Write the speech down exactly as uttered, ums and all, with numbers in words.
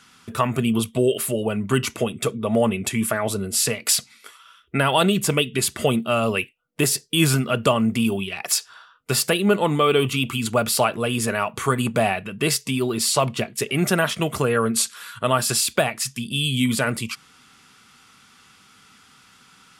the company was bought for when Bridgepoint took them on in two thousand six. Now, I need to make this point early. This isn't a done deal yet. The statement on MotoGP's website lays it out pretty bare that this deal is subject to international clearance, and I suspect the E U's anti